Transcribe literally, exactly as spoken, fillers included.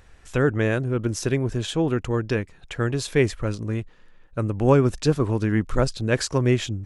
The third man, who had been sitting with his shoulder toward Dick, turned his face presently, and the boy with difficulty repressed an exclamation.